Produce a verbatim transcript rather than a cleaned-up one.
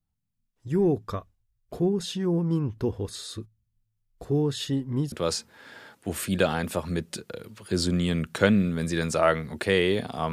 Joka, Koshi o Minto hossu. Koshi Mizu. Etwas, wo viele einfach mit äh, resonieren können, wenn sie dann sagen, okay, ähm,